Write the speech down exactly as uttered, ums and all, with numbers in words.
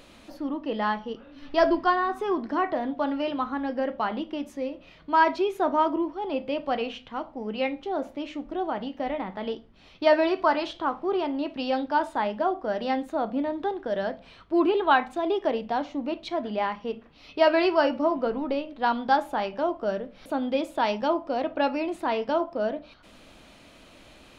सुरू केला आहे। या दुकानाचे उद्घाटन पनवेल महानगरपालिकेचे माजी सभागृह नेते परेश ठाकूर यांच्या हस्ते शुक्रवारी करण्यात आले। यावेळी परेश ठाकूर यांनी प्रियंका सायगावकर यांचे अभिनंदन करत पुढील वाटचालीकरिता शुभेच्छा दिल्या आहेत। यावेळी वैभव गरुडे, रामदास सायगावकर, संदेश सायगावकर, प्रवीण सायगावकर